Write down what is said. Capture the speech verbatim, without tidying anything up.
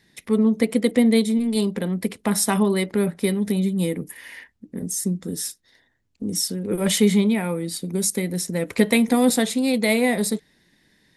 Tipo, não ter que depender de ninguém, pra não ter que passar rolê porque não tem dinheiro. É simples. Isso, eu achei genial isso, eu gostei dessa ideia. Porque até então eu só tinha ideia, eu só